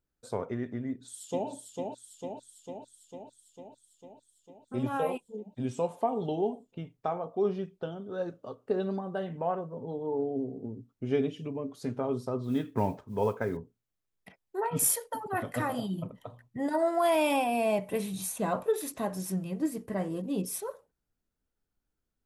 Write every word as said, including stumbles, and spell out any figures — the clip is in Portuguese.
só, ele, ele só, só, só, só, só, só, só, só, ele só, Ai, ele só falou que estava cogitando, é, querendo mandar embora o, o- o gerente do Banco Central dos Estados Unidos. Pronto, o dólar caiu. mas se o dólar cair, não é prejudicial para os Estados Unidos e para ele isso?